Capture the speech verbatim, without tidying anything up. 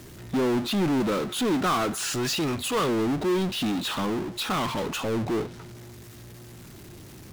有记录的最大磁性钻纹硅体长恰好超过。